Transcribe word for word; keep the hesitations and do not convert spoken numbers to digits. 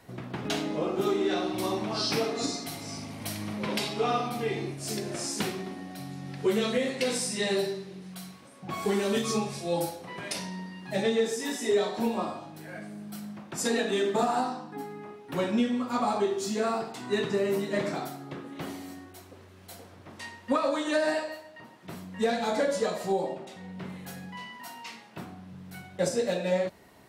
Although your mama shots, God makes it sing. When you make us here, when you're little for, and then you see your coma, say that the bar when Nim Ababetia, your day eka. Well, we are, yeah, I got you for. I say, and then